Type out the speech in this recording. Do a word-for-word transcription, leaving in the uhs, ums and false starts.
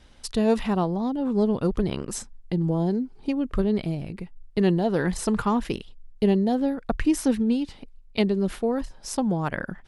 Stove had a lot of little openings. In one, he would put an egg. In another, some coffee. In another, a piece of meat. And in the fourth, some water.